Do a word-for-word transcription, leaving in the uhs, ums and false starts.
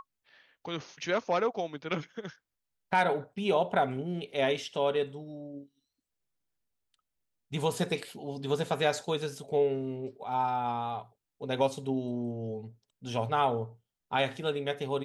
Quando eu estiver fora, eu como, entendeu? Cara, o pior pra mim é a história do de você ter que de você fazer as coisas com a o negócio do, do jornal. Aí aquilo ali me aterroriza.